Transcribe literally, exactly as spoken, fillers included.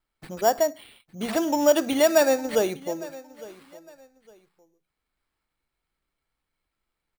Zaten bizim bunları bilemememiz ayıp olur.